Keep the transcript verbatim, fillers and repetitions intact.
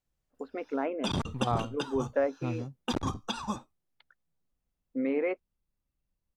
उसमें एक लाइन है वाह। जो बोलता है हाँ कि हाँ। मेरे